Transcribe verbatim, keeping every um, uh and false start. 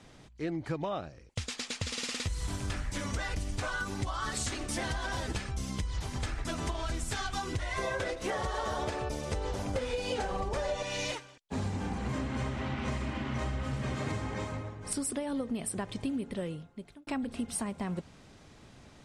in Kamai. Direct from Washington, the voice of America, V O A. សួស្តីអស់លោកអ្នកស្ដាប់ជាទីមេត្រីនៅក្នុងកម្មវិធីផ្សាយតាម